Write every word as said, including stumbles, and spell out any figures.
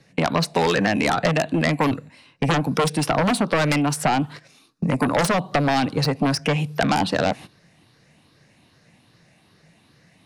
ja vastuullinen ja ed- niin kuin, ikään kuin pystyy sitä omassa toiminnassaan niin kuin osoittamaan ja sitten myös kehittämään siellä